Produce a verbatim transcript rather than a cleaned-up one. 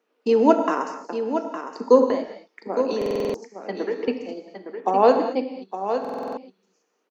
He would ask, he would ask to go back to our ears and replicate and replicate all the techniques, all the techniques